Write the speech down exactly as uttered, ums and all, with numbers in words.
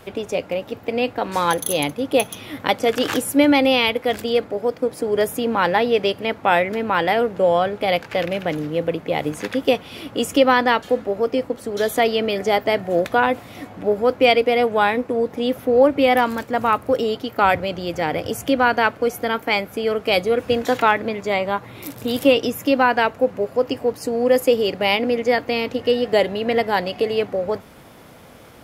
Check करें कितने कमाल के हैं। ठीक है, अच्छा जी, इसमें मैंने ऐड कर दी है बहुत खूबसूरत सी माला। ये देख लें, पर्ल में माला है और डॉल कैरेक्टर में बनी हुई है, बड़ी प्यारी सी। ठीक है, इसके बाद आपको बहुत ही खूबसूरत सा ये मिल जाता है बो कार्ड। बहुत प्यारे प्यारे one two three four pair मतलब आपको एक ही कार्ड में दिए जा रहे हैं। इसके बाद आपको इस तरह फैंसी और कैजुअल पिन का कार्ड मिल जाएगा। ठीक है, इसके बाद आपको बहुत ही खूबसूरत से हेयर बैंड मिल जाते हैं। ठीक है, ये गर्मी में लगाने के लिए बहुत